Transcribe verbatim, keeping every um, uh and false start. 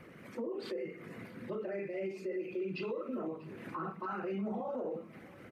Forse potrebbe essere che il giorno appare nuovo